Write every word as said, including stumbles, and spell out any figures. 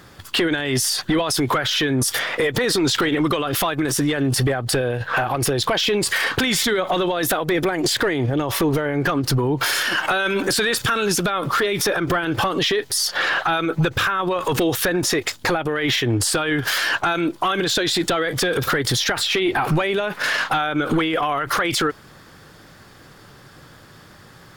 Q and A's. You ask some questions. It appears on the screen, and we've got like five minutes at the end to be able to uh, answer those questions. Please do it, otherwise that'll be a blank screen, and I'll feel very uncomfortable. Um, so this panel is about creator and brand partnerships, um, the power of authentic collaboration. So um, I'm an associate director of creative strategy at Whalar. Um, we are a creator